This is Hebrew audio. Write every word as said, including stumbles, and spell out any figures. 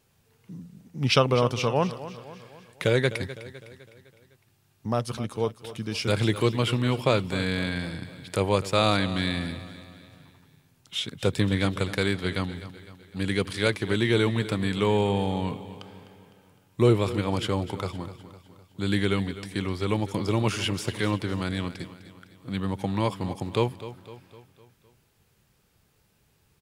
נשאר ברמת השרון? כרגע כן. מה צריך לקרות כדי ש... צריך לקרות משהו מיוחד, שתבוא הצעה עם... שתתאים לי גם כלכלית וגם מליגה בחירה, כי בליגה לאומית אני לא... לא אברח מרמת השרון כל כך מהר. לליגה לאומית, כאילו, זה לא מקום, זה לא משהו שמסקרן אותי ומעניין אותי. אני במקום נוח, במקום טוב.